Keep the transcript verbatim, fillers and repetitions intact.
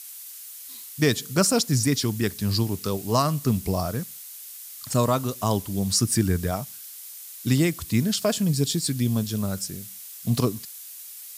Deci, găsește zece obiecte în jurul tău la întâmplare sau roagă alt om să ți le dea, le iei cu tine și faci un exercițiu de imaginație.